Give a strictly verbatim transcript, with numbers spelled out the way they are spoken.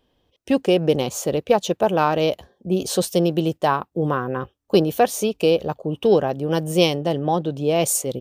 Più che benessere, piace parlare di sostenibilità umana, quindi far sì che la cultura di un'azienda, il modo di essere